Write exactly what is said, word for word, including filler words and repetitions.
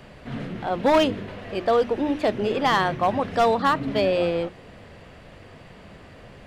uh, vui thì tôi cũng chợt nghĩ là có một câu hát về